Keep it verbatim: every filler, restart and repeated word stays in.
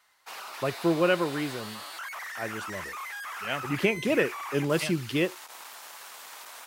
Like, for whatever reason, I just love it. Yeah. But you can't get it unless yeah. you get